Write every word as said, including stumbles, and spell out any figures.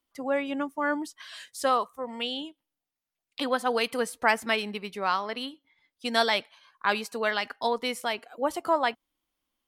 to wear uniforms. So for me, it was a way to express my individuality. You know, like I used to wear like all this, like, what's it called? Like